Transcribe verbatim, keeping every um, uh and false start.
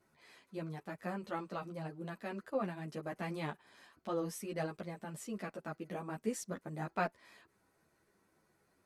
Ia menyatakan Trump telah menyalahgunakan kewenangan jabatannya. Pelosi dalam pernyataan singkat tetapi dramatis berpendapat